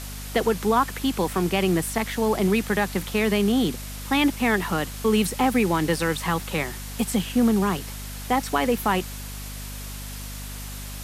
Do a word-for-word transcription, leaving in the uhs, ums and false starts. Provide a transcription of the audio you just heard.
that would block people from getting the sexual and reproductive care they need. Planned Parenthood believes everyone deserves health care. It's a human right. That's why they fight